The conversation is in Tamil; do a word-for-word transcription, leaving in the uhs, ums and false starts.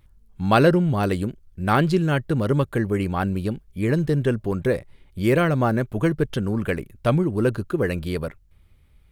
மலரும் மாலையும், நாஞ்சில் நாட்டு மருமக்கள் வழி மான்மியம், இளந்தென்றல் போன்ற ஏராளமான புகழ்பெற்ற நூல்களை தமிழ் உலகுக்கு வழங்கியவர்.